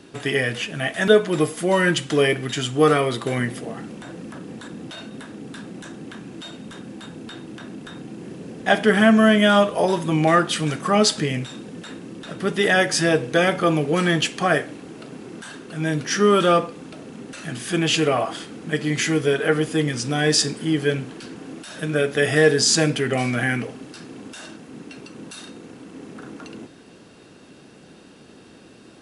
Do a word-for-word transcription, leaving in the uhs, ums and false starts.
at the edge, and I end up with a four inch blade, which is what I was going for. After hammering out all of the marks from the crosspeen, I put the axe head back on the one inch pipe and then true it up and finish it off, making sure that everything is nice and even and that the head is centered on the handle.